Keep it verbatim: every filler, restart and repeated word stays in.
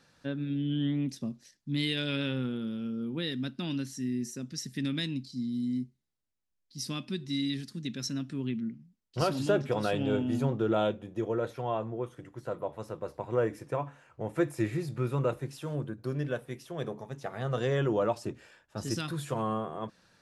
Euh, c'est pas grave. Mais euh, ouais, maintenant, on a ces, c'est un peu ces phénomènes qui, qui sont un peu des, je trouve, des personnes un peu horribles, qui Ouais, sont en c'est ça, et manque puis on a d'attention. une vision en- de la, de- des relations amoureuses, parce que du coup, ça, parfois ça passe par là, et cetera. Où en fait, c'est juste besoin d'affection ou de donner de l'affection, et donc en fait, il n'y a rien de réel, ou alors c'est enfin, C'est c'est tout ça. sur un,